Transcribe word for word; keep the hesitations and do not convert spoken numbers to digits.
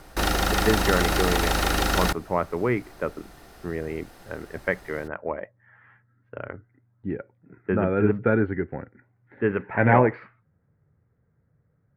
But since you're only doing it once or twice a week, it doesn't really um, affect you in that way. So yeah, no, a, that is that is a good point. There's a payoff. And Alex,